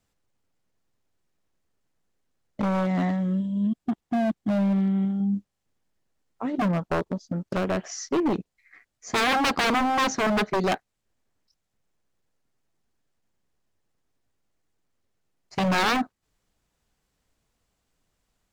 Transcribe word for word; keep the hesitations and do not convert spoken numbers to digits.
Eh, mm, mm, ay, no me puedo concentrar así. Segunda columna, segunda fila. Sin nada.